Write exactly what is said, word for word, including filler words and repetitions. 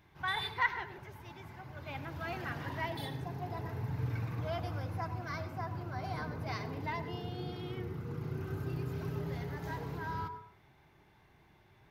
हामी चाहिँ सिरिजको फोटो हेर्न गयौँ। हाम्रो गाइडहरू सबैजना रेडी भइसक्यौँ, आइसक्यौँ है। अब चाहिँ हामी लागि